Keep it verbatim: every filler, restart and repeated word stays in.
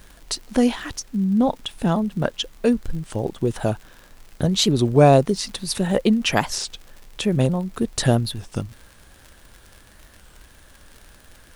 they had not found much open fault with her, and she was aware that it was for her interest to remain on good terms with them.